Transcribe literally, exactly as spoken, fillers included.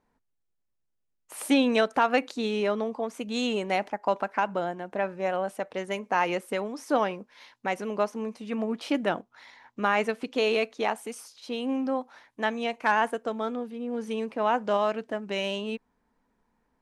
Sim, eu estava aqui, eu não consegui ir, né, pra Copacabana pra ver ela se apresentar, ia ser um sonho, mas eu não gosto muito de multidão. Mas eu fiquei aqui assistindo na minha casa, tomando um vinhozinho que eu adoro também.